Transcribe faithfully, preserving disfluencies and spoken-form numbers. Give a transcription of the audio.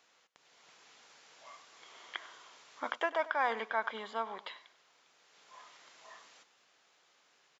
а кто такая или как ее зовут